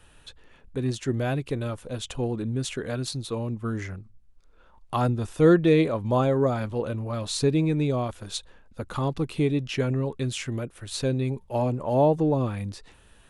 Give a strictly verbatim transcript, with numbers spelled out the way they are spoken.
but is dramatic enough as told in Mister Edison's own version. On the third day of my arrival, and while sitting in the office, the complicated general instrument for sending on all the lines